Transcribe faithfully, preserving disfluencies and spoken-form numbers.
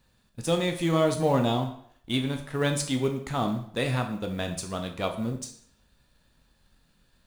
It's only a few hours more now. Even if Kerensky wouldn't come, they haven't the men to run a government.